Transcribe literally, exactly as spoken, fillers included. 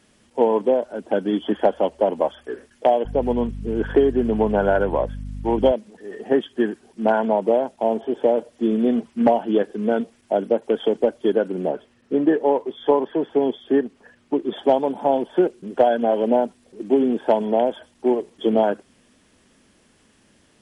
orada e, təbii ki, fəsadlar baş verir. Tarixdə bunun e, xeyli nümunələri var. Burada e, heç bir mənada hansısa dinin mahiyyətindən əlbəttə söhbət gedə bilməz. İndi o soruşursunuz ki, bu İslamın hansı qaynağına bu insanlar bu cinayət